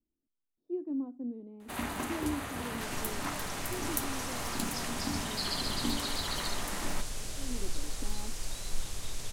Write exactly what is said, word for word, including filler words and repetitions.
Hugo Masamune,